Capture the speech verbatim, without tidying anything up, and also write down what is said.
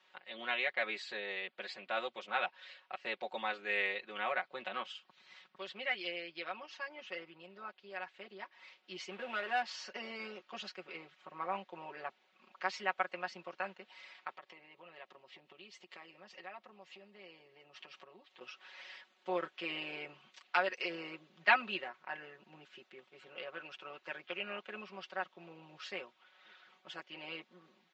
en una guía que habéis eh, presentado, pues nada, hace poco más de, de una hora. Cuéntanos. Pues mira, eh, llevamos años eh, viniendo aquí a la feria y siempre una de las eh, cosas que eh, formaban como la casi la parte más importante, aparte de, bueno, de la promoción turística y demás, era la promoción de, de nuestros productos, porque, a ver, eh, dan vida al municipio. A ver, nuestro territorio no lo queremos mostrar como un museo, o sea, tiene